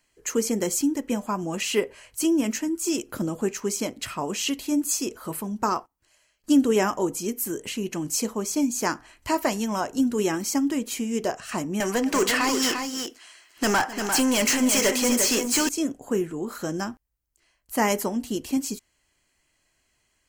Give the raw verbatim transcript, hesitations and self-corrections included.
出现的新的变化模式，今年春季可能会出现潮湿天气和风暴。印度洋偶极子是一种气候现象，它反映了印度洋相对区域的海面温度差异。那么，今年春季的天气究竟会如何呢？在总体天气